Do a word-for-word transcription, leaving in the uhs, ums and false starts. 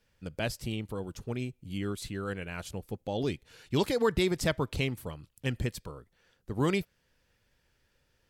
and the best team for over twenty years here in the National Football League. You look at where David Tepper came from in Pittsburgh. The Rooney